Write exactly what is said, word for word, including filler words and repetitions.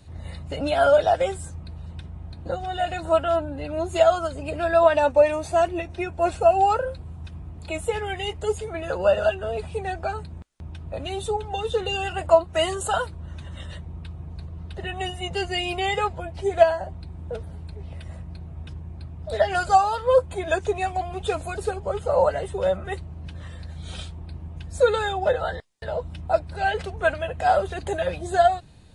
Tenía dólares. Los dólares fueron denunciados, así que no lo van a poder usar. Les pido por favor que sean honestos y me lo devuelvan, no dejen acá. En el Jumbo yo le doy recompensa, pero necesito ese dinero porque era... eran los ahorros que los tenía con mucho esfuerzo. Por favor, ayúdenme. Solo devuélvanlo. Acá al supermercado ya están avisados.